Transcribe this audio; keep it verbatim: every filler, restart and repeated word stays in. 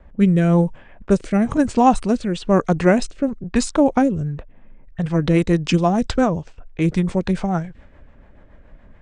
We know that Franklin's last letters were addressed from Disco Island and were dated July twelfth, eighteen forty-five.